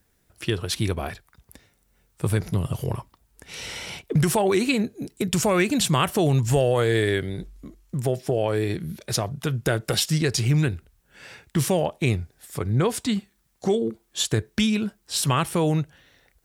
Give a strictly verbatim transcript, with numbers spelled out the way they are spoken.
fireogtres gigabyte for femten hundrede kroner. Du får jo ikke en, du får jo ikke en smartphone, hvor, øh, hvor, hvor øh, altså, der, der stiger til himlen. Du får en fornuftig, god, stabil smartphone